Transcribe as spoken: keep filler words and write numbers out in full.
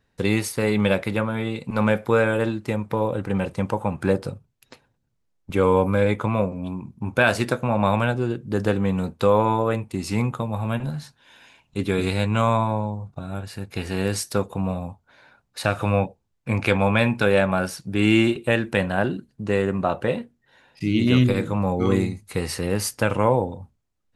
Triste, y mira que yo me vi, no me pude ver el tiempo, el primer tiempo completo. Yo me vi como un, un pedacito, como más o menos desde, desde el minuto veinticinco más o menos. Y yo dije, no, parce, ¿qué es esto? Como, o sea, como, ¿en qué momento? Y además vi el penal de Mbappé y yo quedé Sí, como, yo- uy, ¿qué es este robo?